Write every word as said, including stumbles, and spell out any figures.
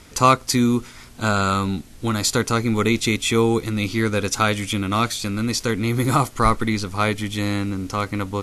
talk to, um, when I start talking about H H O and they hear that it's hydrogen and oxygen, then they start naming off properties of hydrogen and talking about